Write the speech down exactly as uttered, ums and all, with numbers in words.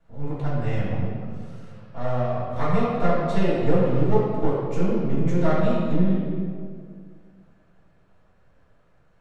언급한 내용. 아, 광역단체 열일곱 곳 중 민주당이